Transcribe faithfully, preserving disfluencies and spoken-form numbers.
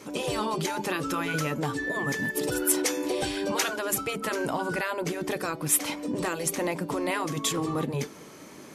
I ovog jutra to je jedna umorna crtica. Moram da vas pitam ovog ranog jutra kako ste? Da li ste nekako neobično umorni?